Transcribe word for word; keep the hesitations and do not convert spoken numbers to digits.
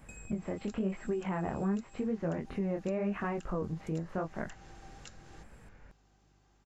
In such a case, we have at once to resort to a very high potency of sulfur.